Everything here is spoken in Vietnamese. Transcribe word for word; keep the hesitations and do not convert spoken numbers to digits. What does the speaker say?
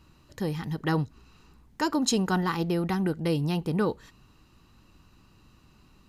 thời hạn hợp đồng. Các công trình còn lại đều đang được đẩy nhanh tiến độ.